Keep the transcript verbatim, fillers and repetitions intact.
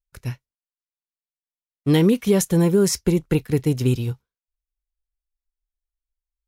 как-то. На миг я остановилась перед прикрытой дверью.